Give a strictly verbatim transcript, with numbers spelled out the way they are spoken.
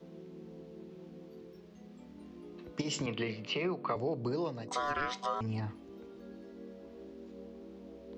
Песни для детей, у кого было на день рождения.